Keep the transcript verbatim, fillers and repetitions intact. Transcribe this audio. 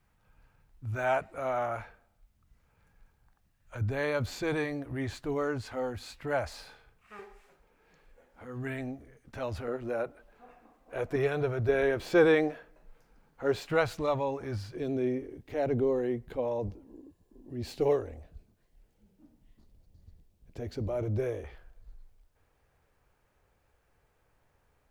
that uh, a day of sitting restores her stress. Her ring tells her that at the end of a day of sitting, her stress level is in the category called restoring. It takes about a day.